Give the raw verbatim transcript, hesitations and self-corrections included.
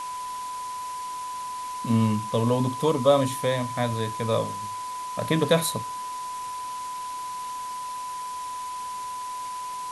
امم طب لو دكتور بقى مش فاهم حاجة زي كده أو... أكيد بتحصل.